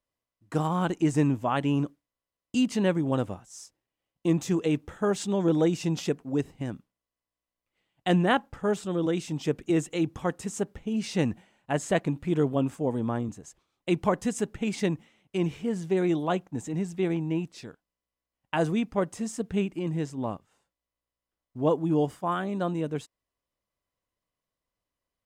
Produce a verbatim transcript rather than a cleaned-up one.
God is inviting each and every one of us into a personal relationship with him. And that personal relationship is a participation, as Second Peter one four reminds us, a participation in his very likeness, in his very nature. As we participate in his love, what we will find on the other side